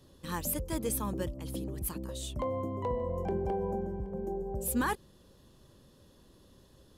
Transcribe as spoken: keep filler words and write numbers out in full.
نهار ستة ديسمبر ألفين وتسعطاش. سمارت